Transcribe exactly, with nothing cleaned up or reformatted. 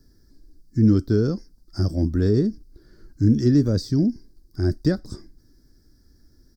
une hauteur, un remblai, une élévation, un tertre.